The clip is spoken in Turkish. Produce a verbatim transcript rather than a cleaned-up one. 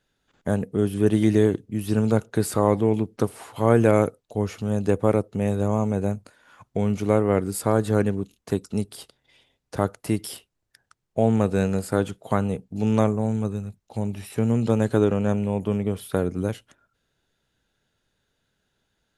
Yani özveriyle yüz yirmi dakika sahada olup da hala koşmaya, depar atmaya devam eden oyuncular vardı. Sadece hani bu teknik, taktik olmadığını, sadece hani bunlarla olmadığını, kondisyonun da ne kadar önemli olduğunu gösterdiler.